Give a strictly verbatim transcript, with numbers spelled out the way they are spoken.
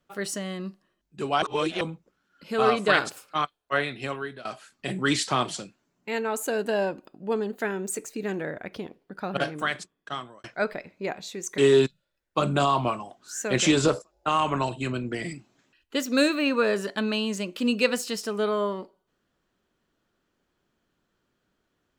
Jefferson, Dwight Williams, Hillary uh, Duff, Conroy and Hillary Duff, and Reese Thompson, and also the woman from Six Feet Under. I can't recall her uh, name. Frances Conroy. Okay, yeah, she was great. Is phenomenal, so and good. She is a phenomenal human being. This movie was amazing. Can you give us just a little?